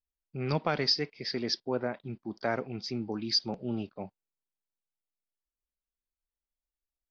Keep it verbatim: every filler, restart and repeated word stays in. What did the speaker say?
No parece que se les pueda imputar un simbolismo único.